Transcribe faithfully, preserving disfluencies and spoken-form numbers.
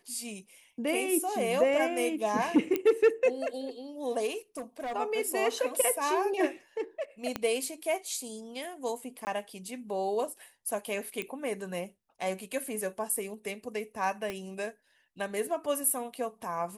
Gi, quem sou Deite, eu para deite. negar um, um- um leito para Só uma me pessoa deixa quietinha. cansada? Me deixe quietinha, vou ficar aqui de boas. Só que aí eu fiquei com medo, né? Aí o que que eu fiz? Eu passei um tempo deitada ainda, na mesma posição que eu tava.